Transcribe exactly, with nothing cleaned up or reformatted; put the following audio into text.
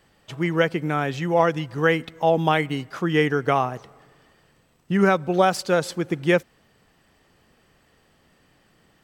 We recognize you are the great, almighty Creator God. You have blessed us with the gift